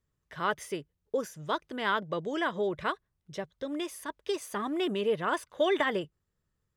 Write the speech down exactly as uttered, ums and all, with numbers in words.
खाद से उस वक्त मैं आग बबूला हो उठा जब तुमने सबके सामने मेरे राज़ खोल डाले।